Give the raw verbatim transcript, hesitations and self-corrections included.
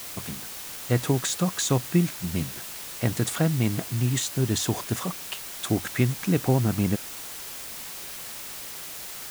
Jeg tok straks opp bylten min, hentet frem min nysnudde sorte frakk, tok pyntelig på meg mine